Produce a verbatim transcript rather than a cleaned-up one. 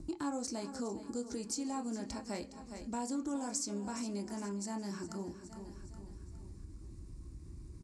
आर'जलाइखौ गोख्रैथि लाबोनो थाखाय बाजौ डलारसिम बाहायनो गोनां जानो हागौ।